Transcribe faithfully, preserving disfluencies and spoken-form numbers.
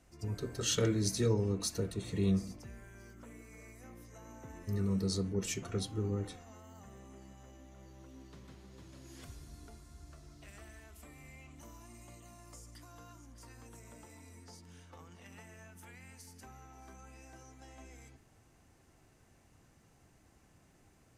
Вот эта Шалли сделала, кстати, хрень. Не надо заборчик разбивать.